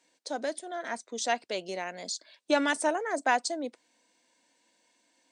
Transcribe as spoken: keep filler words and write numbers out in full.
تا بتونن از پوشک بگیرنش، یا مثلا از بچه می